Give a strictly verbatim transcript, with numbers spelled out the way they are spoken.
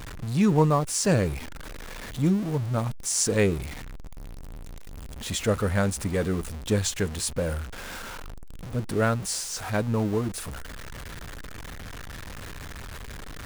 You will not say. You will not say. She struck her hands together with a gesture of despair, but Durrance had no words for her.